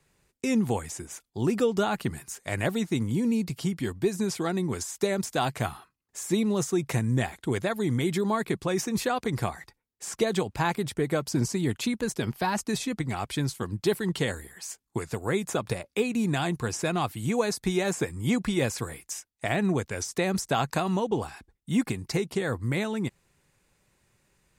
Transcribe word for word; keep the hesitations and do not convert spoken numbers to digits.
Invoices, legal documents, and everything you need to keep your business running with Stamps dot com. Seamlessly connect with every major marketplace and shopping cart. Schedule package pickups and see your cheapest and fastest shipping options from different carriers, with rates up to eighty-nine percent off U S P S and U P S rates. And with the Stamps dot com mobile app, you can take care of mailing